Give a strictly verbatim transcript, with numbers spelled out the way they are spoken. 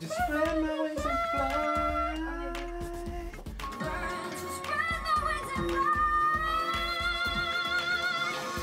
Just spread my wings and fly. Just spread my wings and fly.